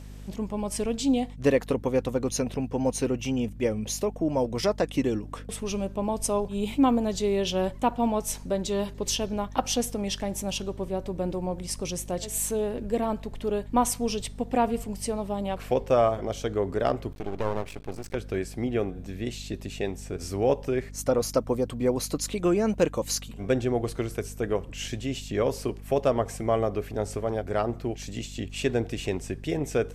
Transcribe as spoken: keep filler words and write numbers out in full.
Centrum Pomocy Rodzinie. Dyrektor Powiatowego Centrum Pomocy Rodzinie w Białymstoku Małgorzata Kiryluk. Służymy pomocą i mamy nadzieję, że ta pomoc będzie potrzebna, a przez to mieszkańcy naszego powiatu będą mogli skorzystać z grantu, który ma służyć poprawie funkcjonowania. Kwota naszego grantu, który udało nam się pozyskać, to jest milion dwieście tysięcy złotych. Starosta powiatu białostockiego Jan Perkowski. Będzie mogło skorzystać z tego trzydzieści osób. Kwota maksymalna dofinansowania grantu trzydzieści siedem tysięcy pięćset.